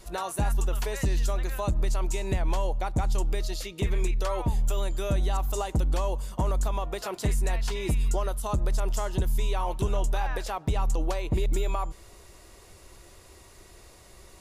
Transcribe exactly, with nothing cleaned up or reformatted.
Now that's what the fish is. Drunk as fuck, bitch, I'm getting that mo. Got, got your bitch and she giving me throw. Feeling good, yeah, I feel like the go. On a come up, bitch, I'm chasing that cheese. Wanna talk, bitch, I'm charging a fee. I don't do no bad, bitch, I be out the way. Me, me and my